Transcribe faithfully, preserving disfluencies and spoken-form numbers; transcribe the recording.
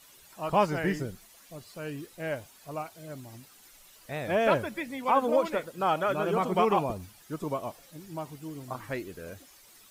I'd Cars say, is decent. I'd say Air. I like Air, man. Air. Air. That's the Disney one. I haven't watched that. No, no, no. no you're, talking about one. you're talking about Up. Michael Jordan one. I hated Air.